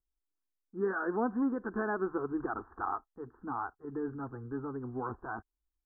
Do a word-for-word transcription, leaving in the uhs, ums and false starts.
Yeah, once we get to ten episodes, we've got to stop. It's not. It, there's nothing. There's nothing worth that